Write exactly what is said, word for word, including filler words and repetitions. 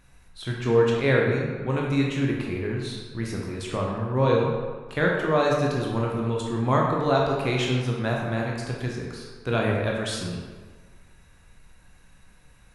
Sir George Airy, one of the adjudicators, recently Astronomer Royal, characterized it as one of the most remarkable applications of mathematics to physics that I have ever seen.